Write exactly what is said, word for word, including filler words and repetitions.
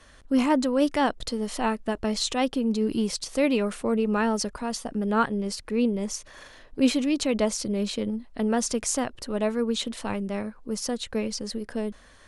We had to wake up to the fact that by striking due east thirty or forty miles across that monotonous greenness, we should reach our destination, and must accept whatever we should find there with such grace as we could.